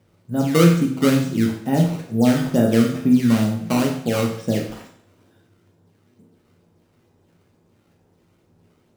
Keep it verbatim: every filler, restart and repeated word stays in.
Number sequence is S one seven three nine five four six.